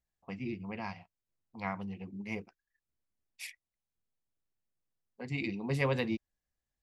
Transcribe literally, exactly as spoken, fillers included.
ไปที่อื่นก็ไม่ได้อะงานมันอยู่ในกรุงเทพอะแล้วที่อื่นก็ไม่ใช่ว่าจะดี